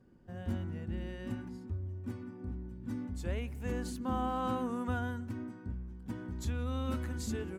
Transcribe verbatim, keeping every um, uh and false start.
And it is. Take this moment to consider